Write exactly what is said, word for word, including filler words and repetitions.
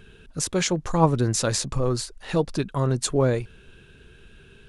A special providence, I suppose, helped it on its way.